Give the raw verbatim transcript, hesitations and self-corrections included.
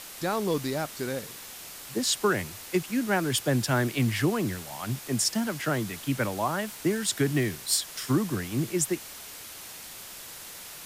Download the app today. This spring, if you'd rather spend time enjoying your lawn instead of trying to keep it alive, there's good news. TruGreen is the